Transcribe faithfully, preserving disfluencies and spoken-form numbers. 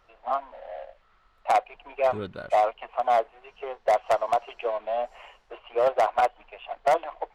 هم تبریک میگم در کسان عزیزی که در سلامت جامعه بسیار زحمت میکشن. بله خب